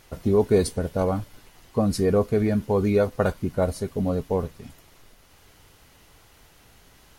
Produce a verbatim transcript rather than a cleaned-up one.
atractivo que despertaba, consideró que bien podía practicarse como deporte.